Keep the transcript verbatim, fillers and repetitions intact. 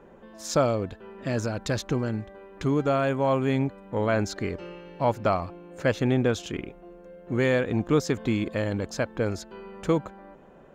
served as a testament to the evolving landscape of the fashion industry, where inclusivity and acceptance took